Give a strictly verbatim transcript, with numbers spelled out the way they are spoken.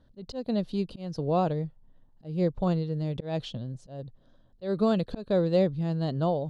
They took in a few cans of water. Ahir pointed in their direction and said, "They were going to cook over there behind that knoll."